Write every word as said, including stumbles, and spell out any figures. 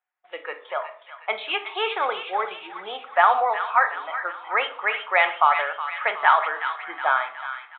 the good kill, and she occasionally wore the unique Balmoral tartan that her great-great-grandfather, Prince Albert, designed.